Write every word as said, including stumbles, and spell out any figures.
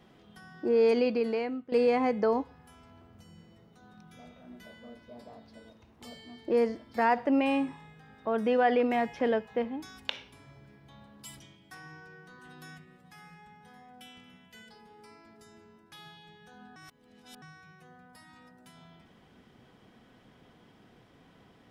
ये LED lamp लिया है दो। ये रात में और दिवाली में अच्छे लगते हैं।